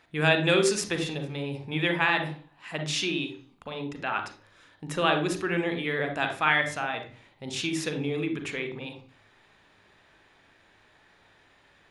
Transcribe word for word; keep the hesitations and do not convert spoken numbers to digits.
You had no suspicion of me, neither had had she, pointing to Dot, until I whispered in her ear at that fireside, and she so nearly betrayed me.